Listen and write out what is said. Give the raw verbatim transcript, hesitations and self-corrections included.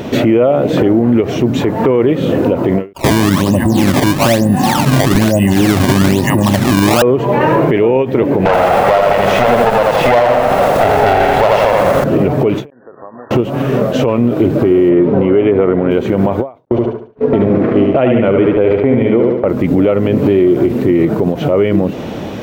Si da según los subsectores, las tecnologías tenían niveles de remediación más elevados, pero otros como los call centers famosos son este, niveles de remuneración más bajos. En un, eh, hay una brecha de género, particularmente, este, como sabemos,